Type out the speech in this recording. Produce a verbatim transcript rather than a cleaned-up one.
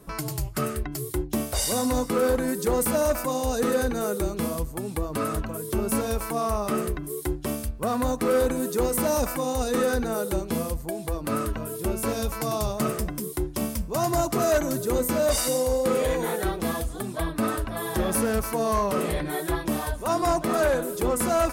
Vamakweri Josefa yena langa vumba maka Josefa. Vamakweri Josefa yena langa vumba maka Josefa. Vamakweri Josefa yena langa vumba maka Josefa. Vamakweri Josefa